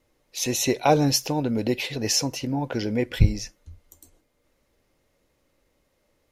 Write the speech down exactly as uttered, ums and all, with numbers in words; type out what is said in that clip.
Cessez à l'instant de me décrire des sentiments que je méprise.